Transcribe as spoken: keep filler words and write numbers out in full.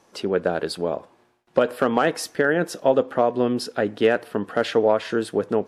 with that as well. But from my experience, all the problems I get from pressure washers with no